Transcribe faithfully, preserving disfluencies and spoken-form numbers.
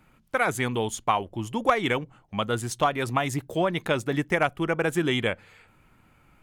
trazendo aos palcos do Guairão uma das histórias mais icônicas da literatura brasileira.